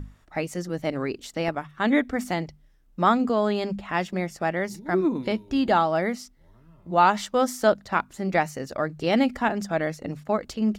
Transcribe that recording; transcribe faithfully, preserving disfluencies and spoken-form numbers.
prices within reach. They have one hundred percent Mongolian cashmere sweaters from fifty dollars, washable silk tops and dresses, organic cotton sweaters in fourteen